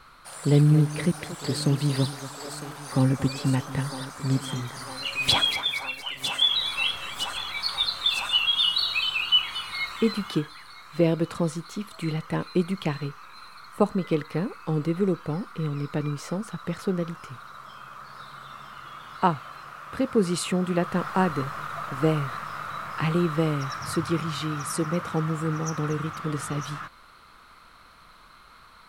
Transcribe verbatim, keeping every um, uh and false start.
La nuit crépite son vivant, quand le petit matin médine. Viens, viens, viens, viens. Éduquer, verbe transitif du latin educare. Former quelqu'un en développant et en épanouissant sa personnalité. A. Préposition du latin ad, vers. Aller vers, se diriger, se mettre en mouvement dans le rythme de sa vie.